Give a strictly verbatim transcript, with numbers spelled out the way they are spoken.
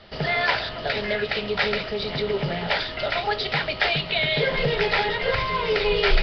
Loving everything you do because you do it well. Don't know what you got me thinking.